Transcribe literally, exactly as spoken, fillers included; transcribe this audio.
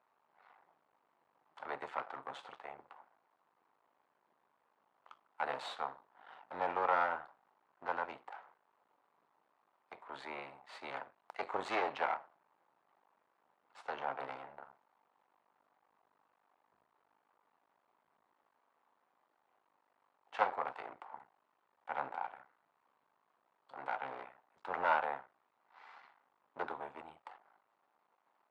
Avete fatto il vostro tempo. Adesso è nell'ora della vita. E così sia. E così è già. Sta già avvenendo. C'è ancora tempo per andare. Andare e tornare da dove venite.